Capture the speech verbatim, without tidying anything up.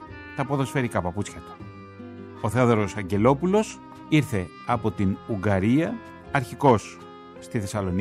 τα ποδοσφαιρικά παπούτσια του. Ο Θεόδωρος Αγγελόπουλος ήρθε από την Ουγγαρία, αρχικώς στη Θεσσαλονίκη.